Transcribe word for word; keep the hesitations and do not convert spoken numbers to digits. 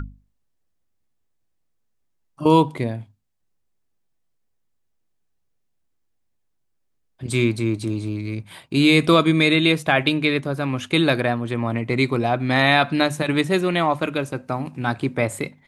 Okay. जी जी जी जी जी, ये तो अभी मेरे लिए स्टार्टिंग के लिए थोड़ा सा मुश्किल लग रहा है मुझे, मॉनेटरी कोलैब मैं अपना सर्विसेज उन्हें ऑफर कर सकता हूँ ना कि पैसे।